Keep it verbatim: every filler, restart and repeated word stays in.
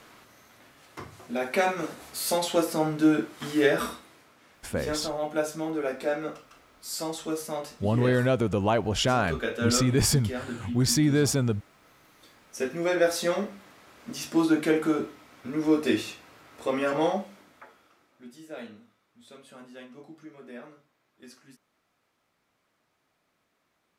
La cam cent soixante-deux I R vient en remplacement de la cam cent soixante I R. One way or another, the light will shine. We see this in, we see this in the... Cette nouvelle version dispose de quelques nouveautés. Premièrement, le design. Nous sommes sur un design beaucoup plus moderne, exclusif.